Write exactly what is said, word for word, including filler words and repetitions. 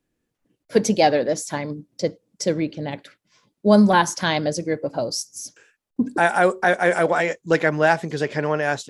put together this time to, to reconnect one last time as a group of hosts. I, I, I, I, I like, I'm laughing because I kind of want to ask